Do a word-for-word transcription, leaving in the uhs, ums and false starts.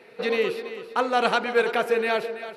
জিনিস আল্লাহর হাবিবের কাছে নিয়ে আস